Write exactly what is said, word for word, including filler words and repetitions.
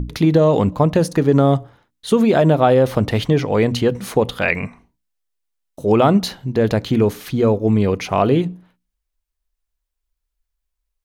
Mitglieder und Contestgewinner sowie eine Reihe von technisch orientierten Vorträgen. Roland, Delta Kilo vier Romeo Charlie,